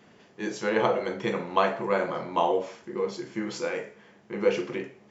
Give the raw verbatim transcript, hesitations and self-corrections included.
it's very hard to maintain a mic right at my mouth because it feels like maybe I should put it